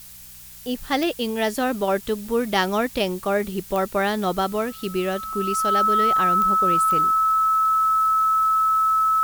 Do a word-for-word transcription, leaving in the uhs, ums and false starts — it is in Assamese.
ইফালে ইংৰাজৰ বৰতোপবোৰ ডাঙৰ টেংকৰ ঢিপৰ পৰা নবাবৰ শিবিৰত গুলী চলাবলৈ আৰম্ভ কৰিছিল।